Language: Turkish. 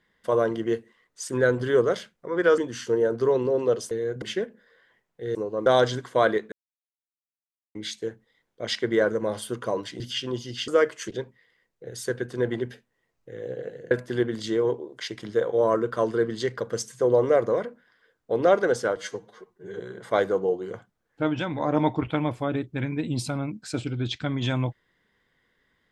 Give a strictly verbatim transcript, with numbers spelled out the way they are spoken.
falan gibi isimlendiriyorlar. Ama biraz düşünün yani drone ile onun arasında bir şey. E, olan dağcılık faaliyetleri işte başka bir yerde mahsur kalmış. İki kişinin iki kişi daha küçüğün e, sepetine binip e, ettirilebileceği o şekilde o ağırlığı kaldırabilecek kapasitede olanlar da var. Onlar da mesela çok e, faydalı oluyor. Tabii canım, bu arama kurtarma faaliyetlerinde insanın kısa sürede çıkamayacağı nokta